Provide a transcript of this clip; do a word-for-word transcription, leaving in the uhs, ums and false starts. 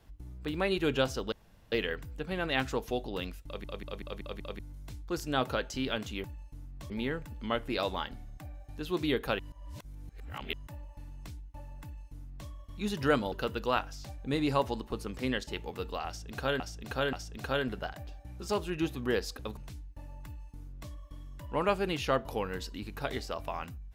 but you might need to adjust it later, depending on the actual focal length of, of, of, of, of, of. Place the now cut T onto your mirror and mark the outline. This will be your cutting. Use a Dremel to cut the glass. It may be helpful to put some painter's tape over the glass and cut it and cut it and cut into that. This helps reduce the risk of. Round off any sharp corners that you could cut yourself on,